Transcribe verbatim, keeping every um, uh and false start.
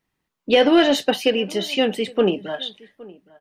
Hi ha dues especialitzacions disponibles.